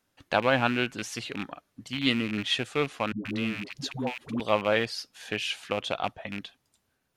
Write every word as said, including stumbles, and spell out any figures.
Dabei handelt es sich um diejenigen Schiffe, von denen die Zukunft unserer Weißfischflotte abhängt.